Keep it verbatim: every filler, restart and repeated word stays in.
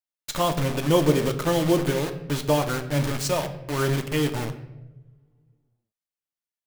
He was confident that nobody but Colonel Woodville, his daughter, and himself were in the cave room.